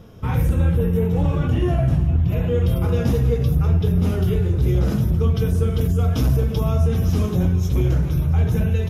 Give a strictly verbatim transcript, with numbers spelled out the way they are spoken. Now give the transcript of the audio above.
I said I take over here. And them take it and them not really care. Come to some exact and them was and show them square. I tell them